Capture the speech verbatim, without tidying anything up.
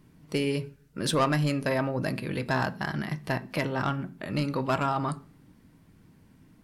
Suomen hintoja muutenkin ylipäätään, että kellä on niin kuin varaa